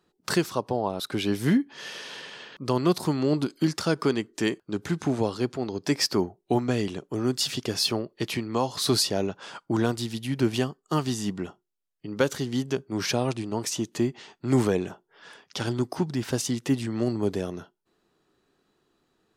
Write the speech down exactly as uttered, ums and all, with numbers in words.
très frappant à ce que j'ai vu. Dans notre monde ultra connecté, ne plus pouvoir répondre aux textos, aux mails, aux notifications est une mort sociale où l'individu devient invisible. Une batterie vide nous charge d'une anxiété nouvelle, car elle nous coupe des facilités du monde moderne.